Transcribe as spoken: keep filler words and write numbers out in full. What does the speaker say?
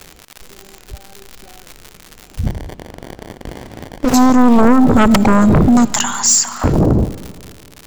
За рулем гондон на трассах.